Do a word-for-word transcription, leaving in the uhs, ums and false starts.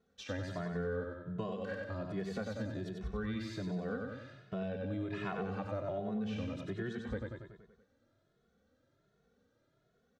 StrengthsFinder book. Uh, the assessment is pretty similar, but we would have, we'll have that all in the show notes. But here's a quick